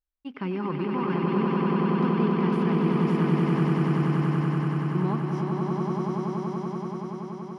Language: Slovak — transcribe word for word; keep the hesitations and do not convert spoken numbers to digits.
Týka jeho vyvolených, dotýka sa jeho samého. Moc